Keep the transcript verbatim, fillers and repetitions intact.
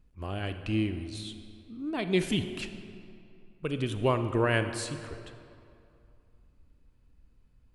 My idea is magnifique, but it is one grand secret.